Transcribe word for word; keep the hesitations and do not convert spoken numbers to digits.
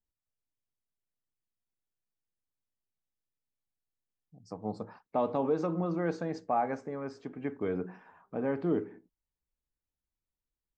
Essa função. Tal, talvez algumas versões pagas tenham esse tipo de coisa. Mas, Arthur,